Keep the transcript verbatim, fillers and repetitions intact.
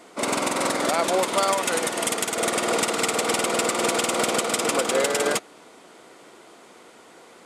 five horsepower here. Put my dad.